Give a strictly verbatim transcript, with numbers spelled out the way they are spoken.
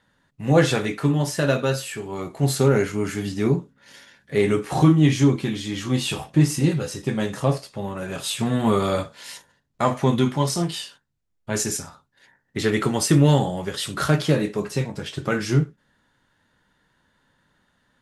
Moi, j'avais commencé à la base sur euh, console à jouer aux jeux vidéo. Et le premier jeu auquel j'ai joué sur P C, bah, c'était Minecraft pendant la version euh, un point deux point cinq. Ouais, c'est ça. Et j'avais commencé moi en version craquée à l'époque, tu sais, quand t'achetais pas le jeu.